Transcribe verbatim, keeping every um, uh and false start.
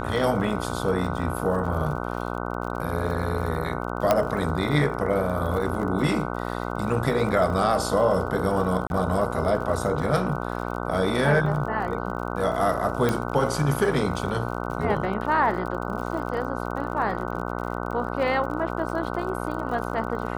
realmente isso aí de forma é, para aprender, para evoluir, e não querer enganar só, pegar uma, no, uma nota lá e passar de ano, aí é, é a, a coisa pode ser diferente, né? É bem válido, com certeza super válido. Porque algumas pessoas têm sim uma certa dificuldade